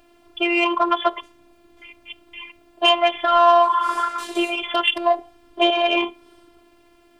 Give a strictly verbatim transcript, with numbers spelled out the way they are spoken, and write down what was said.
que viven con nosotros en esos divisos